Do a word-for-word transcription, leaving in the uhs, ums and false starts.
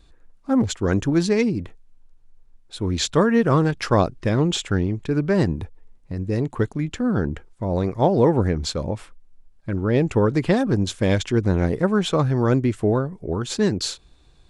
I must run to his aid." So he started on a trot downstream to the bend, and then quickly turned, falling all over himself, and ran toward the cabins faster than I ever saw him run before or since.